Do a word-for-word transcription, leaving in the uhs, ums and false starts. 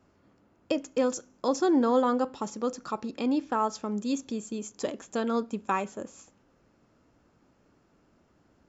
It is also no longer possible to copy any files from these P Cs to external devices.